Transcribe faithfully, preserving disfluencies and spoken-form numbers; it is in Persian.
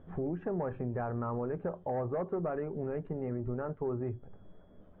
فروش ماشین در ممالک آزاد رو برای اونایی که نمیدونن توضیح بدم.